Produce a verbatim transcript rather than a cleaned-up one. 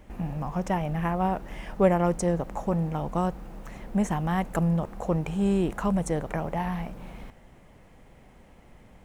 หมอเข้าใจนะคะว่าเวลาเราเจอกับคนเราก็ไม่สามารถกำหนดคนที่เข้ามาเจอกับเราได้